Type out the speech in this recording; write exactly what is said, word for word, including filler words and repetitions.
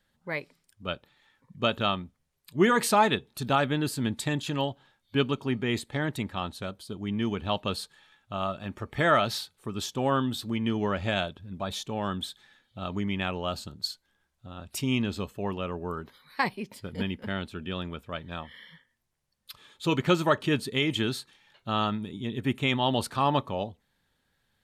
Right. But, but um, we're excited to dive into some intentional, biblically based parenting concepts that we knew would help us uh, and prepare us for the storms we knew were ahead. And by storms, uh, we mean adolescence. Uh, teen is a four-letter word right. that many parents are dealing with right now. So because of our kids' ages, um, it became almost comical